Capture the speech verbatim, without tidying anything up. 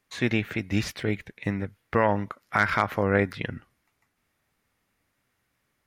Chirifi District in the Brong Ahafo Region.